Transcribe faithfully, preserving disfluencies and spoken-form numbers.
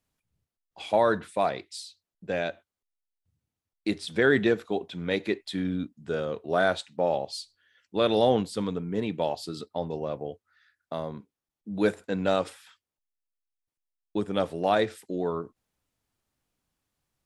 hard fights that it's very difficult to make it to the last boss, let alone some of the mini bosses on the level, um, with enough with enough life or